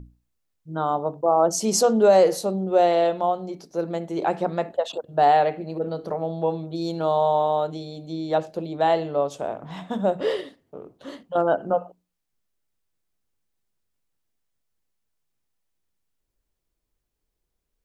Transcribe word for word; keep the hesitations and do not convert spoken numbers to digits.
No, vabbè, sì, sono due, son due mondi totalmente... di- Anche a me piace bere, quindi quando trovo un buon vino di, di alto livello, cioè... non- non-